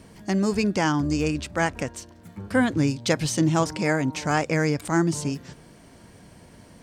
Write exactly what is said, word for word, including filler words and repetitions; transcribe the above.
and moving down the age brackets. Currently, Jefferson Healthcare and Tri-Area Pharmacy